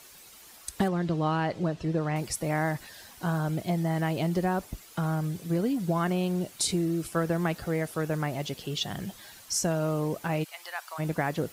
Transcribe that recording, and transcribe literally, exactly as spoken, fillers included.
I learned a lot, went through the ranks there. Um, and then I ended up um, really wanting to further my career, further my education. So I ended up going to graduate